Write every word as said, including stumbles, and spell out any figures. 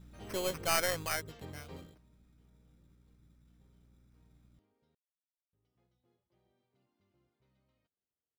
to his daughter Margaret Dinelli.